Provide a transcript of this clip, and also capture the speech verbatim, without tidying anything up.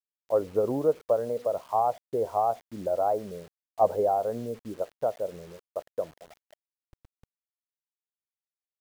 और ज़रूरत पड़ने पर हाथ से हाथ की लड़ाई में अभयारण्य की रक्षा करने में सक्षम होना।